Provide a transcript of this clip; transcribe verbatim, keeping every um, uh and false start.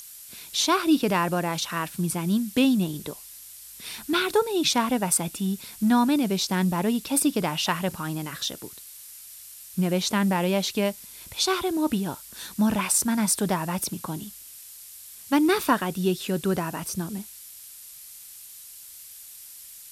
شهری که درباره‌اش حرف میزنیم بین این دو. مردم این شهر وسطی نامه نوشتن برای کسی که در شهر پایین نقشه بود. نوشتن برایش که به شهر ما بیا، ما رسما از تو دعوت میکنیم. و نه فقط یک یا دو دعوتنامه.